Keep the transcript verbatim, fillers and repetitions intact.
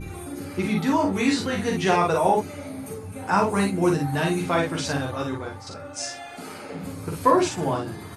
If you do a reasonably good job at all, outrank more than ninety-five percent of other websites. The first one